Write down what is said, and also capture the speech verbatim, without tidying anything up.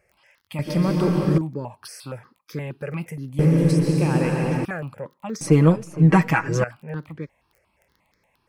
che ha chiamato Blue Box, che permette di diagnosticare il cancro al seno da casa, nella propria